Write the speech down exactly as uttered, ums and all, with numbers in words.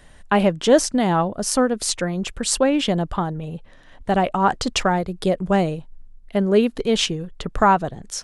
I have just now a sort of strange persuasion upon me that I ought to try to get way, and leave the issue to Providence.